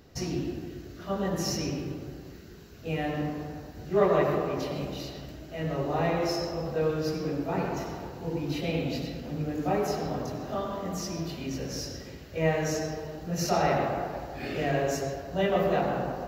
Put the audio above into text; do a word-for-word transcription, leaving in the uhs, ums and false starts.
See, come and see, and your life will be changed, and the lives of those you invite will be changed when you invite someone to come and see Jesus as Messiah, as Lamb of God,